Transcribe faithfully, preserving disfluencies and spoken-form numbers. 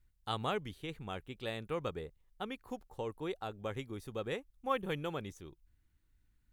আমাৰ বিশেষ মাৰ্quee ক্লায়েণ্টৰ বাবে আমি খুব খৰকৈ আগবাঢ়ি গৈছো বাবে মই ধন্য মানিছোঁ।